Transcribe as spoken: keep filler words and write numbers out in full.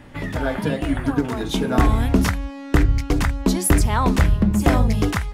And I thank you for doing this, you know. Just tell me. Tell me.